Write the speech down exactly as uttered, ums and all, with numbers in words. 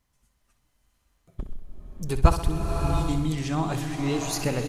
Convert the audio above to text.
De partout, mille et mille gens affluaient jusqu'à la